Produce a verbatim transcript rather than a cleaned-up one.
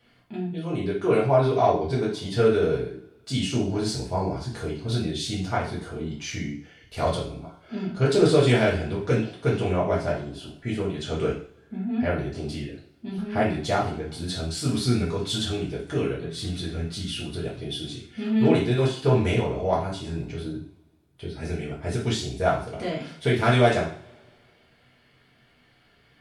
嗯，就是说你的个人化，就是啊，我这个骑车的技术或是什么方法是可以，或是你的心态是可以去调整的嘛。嗯，可是这个时候其实还有很多更更重要外在因素，譬如说你的车队，嗯，还有你的经纪人，嗯，还有你的家庭跟支撑，是不是能够支撑你的个人的心智跟技术这两件事情？嗯，如果你这些东西都没有的话，那其实你就是就是还是没办法，还是不行这样子啦。对，所以他就在讲，